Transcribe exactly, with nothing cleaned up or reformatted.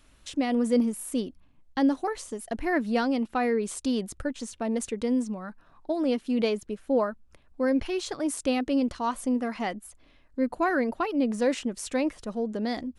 The man was in his seat, and the horses, a pair of young and fiery steeds purchased by Mister Dinsmore only a few days before, were impatiently stamping and tossing their heads, requiring quite an exertion of strength to hold them in.